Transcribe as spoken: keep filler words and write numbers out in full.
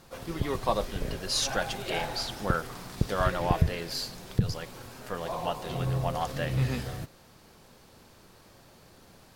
You, you were caught up into this stretch of games where there are no off days. It feels like for like a month there's only been one off day. Mm-hmm.